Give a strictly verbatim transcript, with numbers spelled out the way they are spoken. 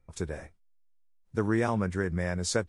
today. The Real Madrid man is set